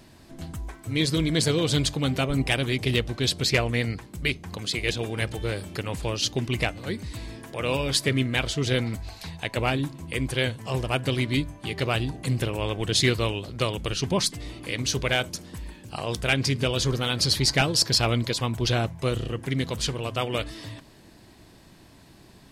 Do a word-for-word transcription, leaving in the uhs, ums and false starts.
Més d'un i més de dos ens comentaven que ara ve aquella època especialment... Bé, com si hagués alguna època que no fos complicada, oi? Però estem immersos en a cavall entre el debat de l'I B I i a cavall entre l'elaboració del, del pressupost. Hem superat el trànsit de les ordenances fiscals, que saben que es van posar per primer cop sobre la taula